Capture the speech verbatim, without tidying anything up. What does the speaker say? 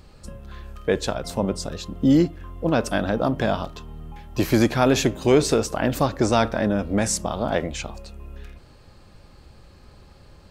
welcher als Formelzeichen I und als Einheit Ampere hat. Die physikalische Größe ist einfach gesagt eine messbare Eigenschaft.